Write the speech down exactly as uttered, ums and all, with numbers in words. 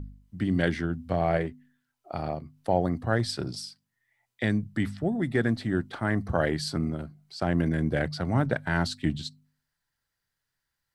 be measured by um, falling prices. And before we get into your time price and the Simon Index, I wanted to ask you just